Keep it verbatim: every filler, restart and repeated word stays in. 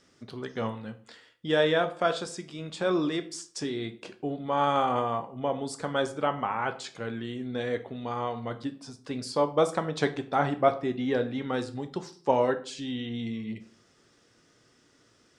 Muito legal, né? E aí a faixa seguinte é Lipstick, uma, uma música mais dramática ali, né? Com uma, uma gui- tem só basicamente a guitarra e bateria ali, mas muito forte.